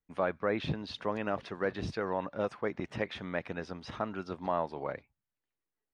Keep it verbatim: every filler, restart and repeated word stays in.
vibrations strong enough to register on earthquake detection mechanisms hundreds of miles away.